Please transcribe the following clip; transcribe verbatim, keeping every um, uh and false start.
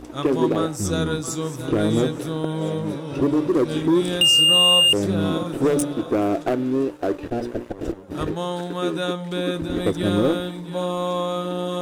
اما من سر سفره تو خیلی اصراف کردم، اما اومدم بهت بگم با